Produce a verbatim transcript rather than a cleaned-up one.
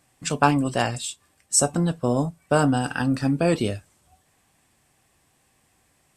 Central Bangladesh, southern Nepal, Burma and Cambodia.